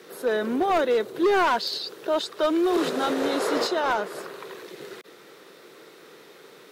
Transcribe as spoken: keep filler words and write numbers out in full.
Солнце, море, пляж, то, что нужно мне сейчас.